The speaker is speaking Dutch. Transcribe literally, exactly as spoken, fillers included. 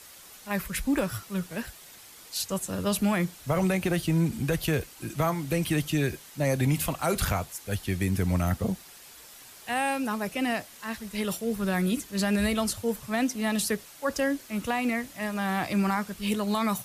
vrij voorspoedig, gelukkig. Dus dat, uh, dat is mooi. Waarom denk je dat je, dat je, waarom denk je, dat je nou ja, er niet van uitgaat dat je wint in Monaco? Uh, nou, wij kennen eigenlijk de hele golven daar niet. We zijn de Nederlandse golven gewend. Die zijn een stuk korter en kleiner. En uh, in Monaco heb je hele lange